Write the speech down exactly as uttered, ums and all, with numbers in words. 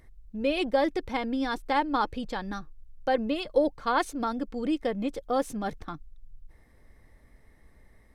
में गलतफैह्मी आस्तै माफी चाह्न्नां, पर में ओह् खास मंग पूरी करने च असमर्थ आं।